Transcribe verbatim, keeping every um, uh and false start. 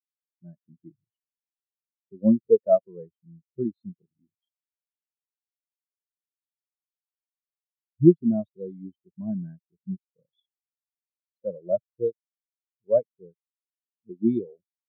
Mac computers. The one-click operation is pretty simple to use. Here's the mouse that I use with my Mac with MixPress. It's got a left click, right click, the wheel,